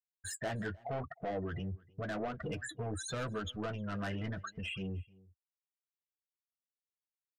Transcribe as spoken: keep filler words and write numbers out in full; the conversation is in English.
standard port forwarding when I want to expose servers running on my Linux machine.